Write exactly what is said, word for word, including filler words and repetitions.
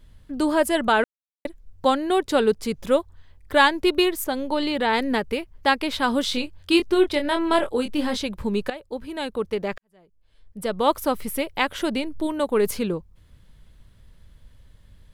দুহাজার বারো সালের কন্নড় চলচ্চিত্র ক্রান্তিবীর সঙ্গোল্লি রায়ন্নাতে তাঁকে সাহসী কিত্তুর চেনাম্মার ঐতিহাসিক ভূমিকায় অভিনয় করতে দেখা যায়, যা বক্স অফিসে একশো দিন পূর্ণ করেছিল।